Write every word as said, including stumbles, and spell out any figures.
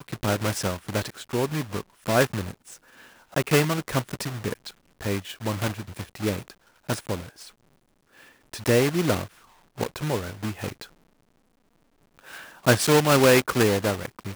occupied myself with that extraordinary book five minutes, I came on a comforting bit, page one hundred fifty-eight, as follows. Today we love what tomorrow we hate. I saw my way clear directly